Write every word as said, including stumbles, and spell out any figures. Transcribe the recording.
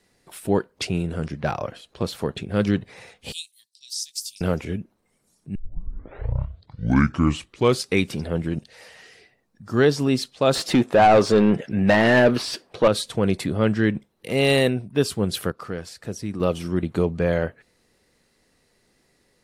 fourteen hundred dollars. Plus fourteen hundred dollars. Heat plus sixteen hundred dollars. Lakers plus eighteen hundred dollars. Grizzlies plus two thousand dollars. Mavs plus twenty-two hundred dollars. And this one's for Chris because he loves Rudy Gobert.